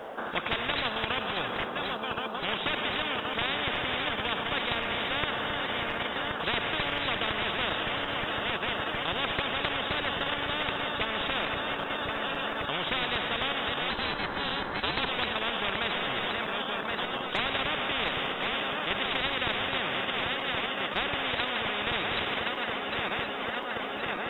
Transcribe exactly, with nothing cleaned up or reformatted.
وكلمه ربه. Musa bizim tayin ettiğimiz vakta geldiğinde Rabbi onunla danışır. Allah Subhanahu Musa Aleyhisselam'la danışır. Musa Aleyhisselam Allah Subhanahu'yu görmek istiyor. Kâle Rabbi, dedi ki ey Rabbim, Rabbi anzur ileyk.